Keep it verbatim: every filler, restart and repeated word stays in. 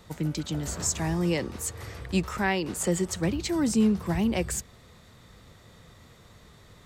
of Indigenous Australians. Ukraine says it's ready to resume grain exports